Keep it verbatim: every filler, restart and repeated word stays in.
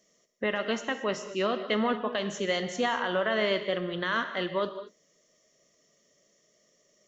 Però aquesta qüestió té molt poca incidència a l'hora de determinar el vot.